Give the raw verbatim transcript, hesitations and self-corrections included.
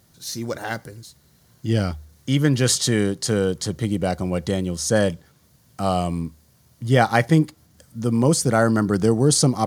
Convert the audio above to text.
see what happens. Yeah. Even just to to to piggyback on what Daniel said, um, yeah, I think the most that I remember, there were some